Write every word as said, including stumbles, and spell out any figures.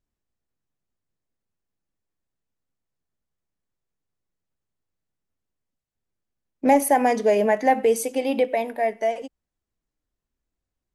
मैं समझ गई, मतलब बेसिकली डिपेंड करता है